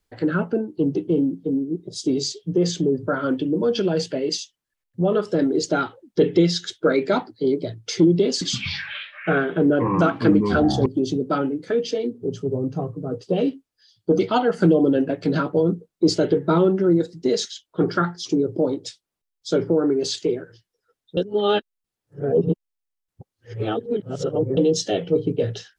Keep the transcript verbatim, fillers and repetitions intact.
can happen in, the, in, in it's these disks move around in the moduli space. One of them is that the disks break up and you get two disks, uh, and that, that can be cancelled using a bounding cochain, which we won't talk about today. But the other phenomenon that can happen is that the boundary of the disks contracts to a point, so forming a sphere. And instead, what you get